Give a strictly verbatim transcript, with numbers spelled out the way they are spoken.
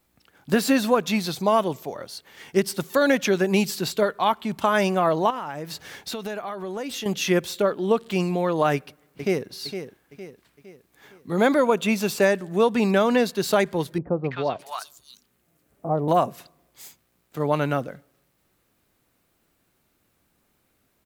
This is what Jesus modeled for us. It's the furniture that needs to start occupying our lives so that our relationships start looking more like His. His. His. His. Remember what Jesus said? We'll be known as disciples because of because what? Of what? Our love for one another.